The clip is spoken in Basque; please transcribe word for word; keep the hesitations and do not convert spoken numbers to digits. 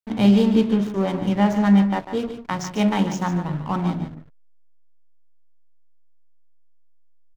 egin dituzuen idazlanetatik azkena izan da, honen.